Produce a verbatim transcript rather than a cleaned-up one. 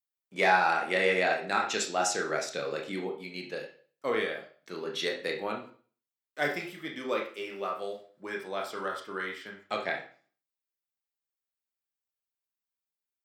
Yeah, yeah, yeah, yeah. Not just lesser resto. Like you, you need the. Oh yeah. The legit big one. I think you could do like A level with lesser restoration. Okay.